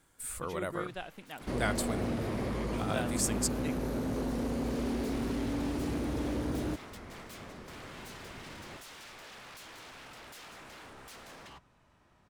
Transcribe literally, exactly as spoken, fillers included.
or Would whatever. You agree with that? I think that's, that's when uh, yeah. these things.